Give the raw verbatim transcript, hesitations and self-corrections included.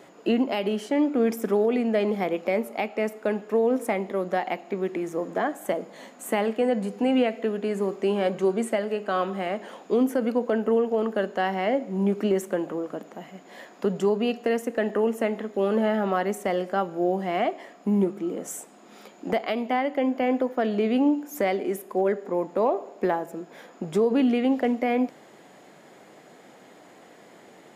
in addition to its role in the inheritance, act as control center of the activities of the cell. Cell के अंदर जितनी भी activities होती हैं, जो भी सेल के काम है, उन सभी को कंट्रोल कौन करता है? न्यूक्लियस कंट्रोल करता है। तो जो भी एक तरह से कंट्रोल सेंटर कौन है हमारे सेल का, वो है nucleus. The entire content of a living cell is called protoplasm. जो भी living content